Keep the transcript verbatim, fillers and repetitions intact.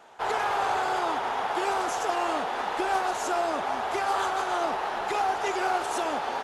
Grosso! Grosso! Gol! Gol di Grosso!